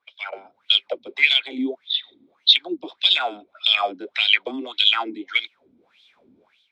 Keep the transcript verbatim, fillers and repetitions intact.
دلته په دې راغلي یو چې موږ په خپله د طالبانو د لاندې ژوند